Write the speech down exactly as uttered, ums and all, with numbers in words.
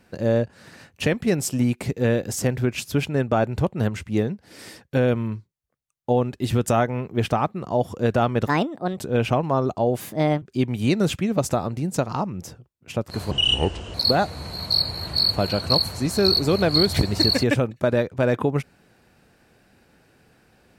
äh, Champions League äh, Sandwich zwischen den beiden Tottenham-Spielen. Ähm, und ich würde sagen, wir starten auch äh, damit rein und äh, schauen mal auf äh, eben jenes Spiel, was da am Dienstagabend stattgefunden hat. Ja. Falscher Knopf. Siehst du, so nervös bin ich jetzt hier schon bei der, bei der komischen